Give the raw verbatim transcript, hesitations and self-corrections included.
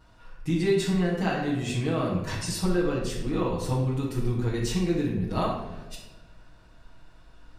디제이 청이한테 알려주시면 같이 설레발치고요. 선물도 두둑하게 챙겨드립니다.